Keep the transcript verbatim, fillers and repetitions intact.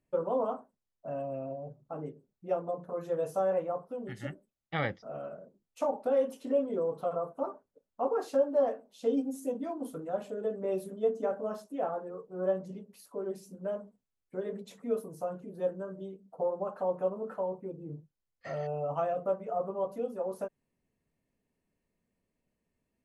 ama e, hani bir yandan proje vesaire yaptığım Hı hı. için Evet. e, çok da etkilemiyor o taraftan. Ama sen de şeyi hissediyor musun ya, şöyle mezuniyet yaklaştı ya, hani öğrencilik psikolojisinden şöyle bir çıkıyorsun, sanki üzerinden bir koruma kalkanı mı kalkıyor diyeyim. E, hayata bir adım atıyoruz ya, o